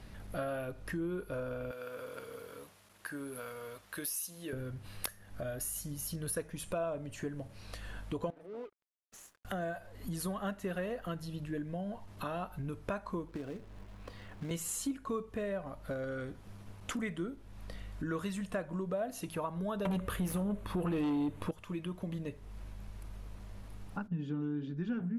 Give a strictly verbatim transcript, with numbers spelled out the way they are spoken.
euh, que, euh, que, euh, que si, euh, euh, si, s'ils ne s'accusent pas mutuellement. Donc en gros, euh, ils ont intérêt individuellement à ne pas coopérer, mais s'ils coopèrent euh, tous les deux, le résultat global, c'est qu'il y aura moins d'années de prison pour, les, pour tous les deux combinés. Ah, j'ai, j'ai déjà vu